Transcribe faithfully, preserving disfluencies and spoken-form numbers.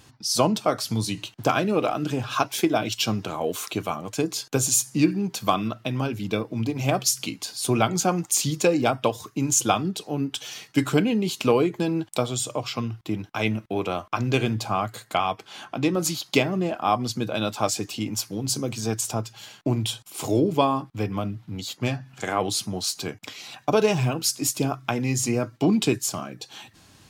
Sonntagsmusik. Der eine oder andere hat vielleicht schon drauf gewartet, dass es irgendwann einmal wieder um den Herbst geht. So langsam zieht er ja doch ins Land und wir können nicht leugnen, dass es auch schon den ein oder anderen Tag gab, an dem man sich gerne abends mit einer Tasse Tee ins Wohnzimmer gesetzt hat und froh war, wenn man nicht mehr raus musste. Aber der Herbst ist ja eine sehr bunte Zeit.